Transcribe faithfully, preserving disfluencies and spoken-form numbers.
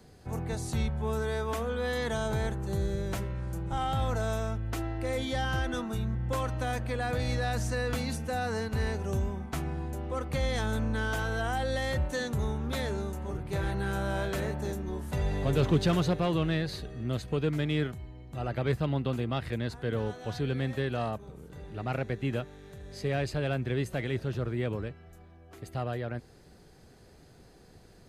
Porque así podré volver a verte. Ahora que ya no me importa que la vida se vista de negro. Porque a nada le tengo miedo, porque a nada le tengo fe. Cuando escuchamos a Pau Donés nos pueden venir a la cabeza un montón de imágenes, pero posiblemente la, la más repetida sea esa de la entrevista que le hizo Jordi Évole, que estaba ahí ahora en...